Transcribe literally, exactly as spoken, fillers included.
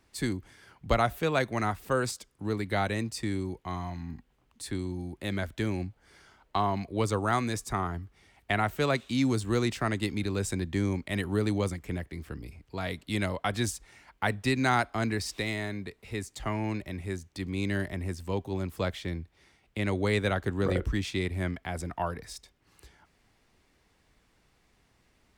too. But I feel like when I first really got into um, to M F Doom um, was around this time. And I feel like E was really trying to get me to listen to Doom, and it really wasn't connecting for me. Like, you know, I just, I did not understand his tone and his demeanor and his vocal inflection in a way that I could really right. appreciate him as an artist.